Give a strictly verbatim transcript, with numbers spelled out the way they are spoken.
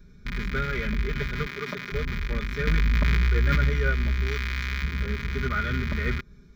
تسبقها يعني ايه اللي خلوك تروح الارتباط بالفرنساوي بينما هي المفروض تتكتب على العبري.